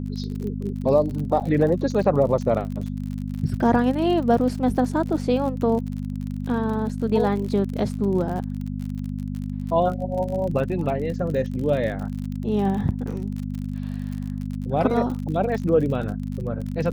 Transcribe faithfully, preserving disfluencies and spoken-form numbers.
Kalau Mbak Dilan itu semester berapa sekarang? Sekarang ini baru semester satu sih untuk uh, studi oh. lanjut S dua. Oh, berarti Mbaknya sama udah S dua ya? Iya. Hmm. Kemarin Kalo... kemarin S dua di mana? Kemarin. Eh,